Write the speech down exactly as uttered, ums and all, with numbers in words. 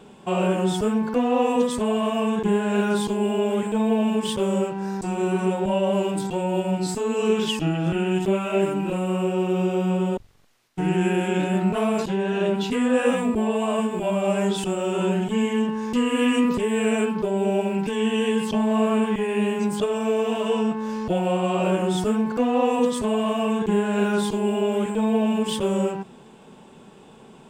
安身高唱耶稣永生，死亡从此是真的。愿那千千万万声音惊天动地传云层，欢声高唱耶稣永生。